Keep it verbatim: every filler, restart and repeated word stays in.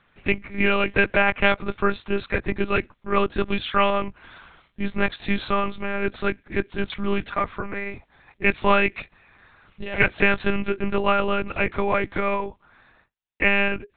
I think, you know, like that back half of the first disc, I think is like relatively strong. These next two songs, man, it's like it's it's really tough for me. It's like yeah. I got Samson and, and Delilah and Iko Iko, and